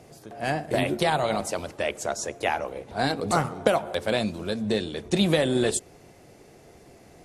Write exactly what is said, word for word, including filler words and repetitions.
Eh? Beh, è chiaro che non siamo il Texas, è chiaro che... Eh? Lo ah. Però il referendum delle trivelle...